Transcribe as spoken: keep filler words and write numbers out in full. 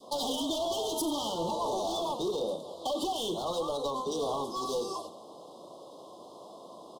Oh, you gonna make it tomorrow? Oh, I'm gonna be there. Okay. I ain't not gonna be there. I'm gonna be there.